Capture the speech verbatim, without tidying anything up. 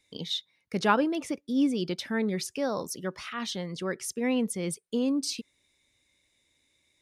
niche. Kajabi makes it easy to turn your skills, your passions, your experiences into